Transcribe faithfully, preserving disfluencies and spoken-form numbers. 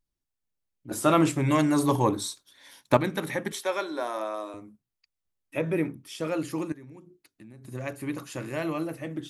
بس انا مش من نوع الناس ده خالص. طب انت بتحب تشتغل آه، تحب ريم- تشتغل شغل ريموت ان انت تبقى قاعد في بيتك شغال، ولا تحب